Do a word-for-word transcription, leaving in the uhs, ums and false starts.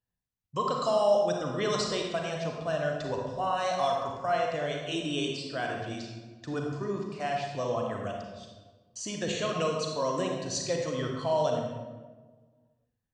Book a call with the Real Estate Financial Planner to apply our proprietary eighty-eight strategies to improve cash flow on your rentals. See the show notes for a link to schedule your call and